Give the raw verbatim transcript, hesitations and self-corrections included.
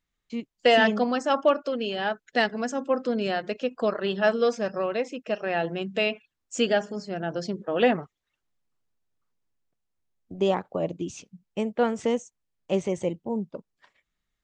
Sí, Te dan sí, como esa oportunidad, te dan como esa oportunidad de que corrijas los errores y que realmente sigas funcionando sin problema. de acuerdísimo. Entonces, ese es el punto.